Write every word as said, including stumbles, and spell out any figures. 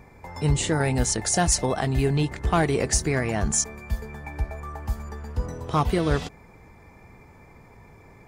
ensuring a successful and unique party experience. Popular